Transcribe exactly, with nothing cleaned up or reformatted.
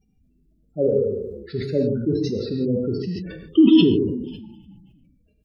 Alors, je fais un petit, à ce moment précis, tous ceux